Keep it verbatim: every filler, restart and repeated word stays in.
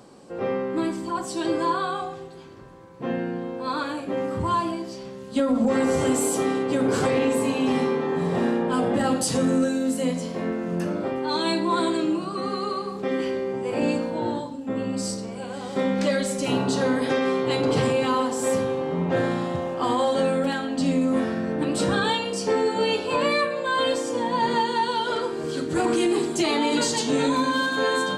My thoughts are loud, I'm quiet. You're worthless, you're crazy, about to lose it. I wanna move, they hold me still. There's danger and chaos all around you. I'm trying to hear myself. You're broken, damaged, you